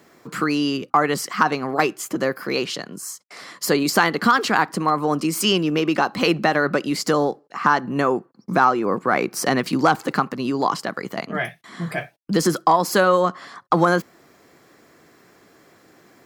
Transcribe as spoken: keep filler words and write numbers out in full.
pre-artists having rights to their creations. So you signed a contract to Marvel and D C and you maybe got paid better, but you still had no value or rights. And if you left the company, you lost everything. Right. Okay. This is also one of the